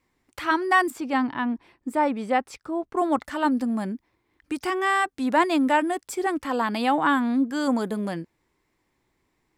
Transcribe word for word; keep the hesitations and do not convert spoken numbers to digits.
थाम दान सिगां आं जाय बिजाथिखौ प्रम'ट खालामदोंमोन, बिथाङा बिबान एंगारनो थिरांथा लानायाव आं गोमोदोंमोन।